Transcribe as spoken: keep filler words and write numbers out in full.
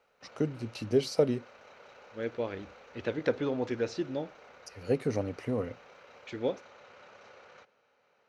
Je mange que des petits déj salés. Ouais, pareil. Et t'as vu que t'as plus de remontée d'acide, non? C'est vrai que j'en ai plus, ouais. Tu vois?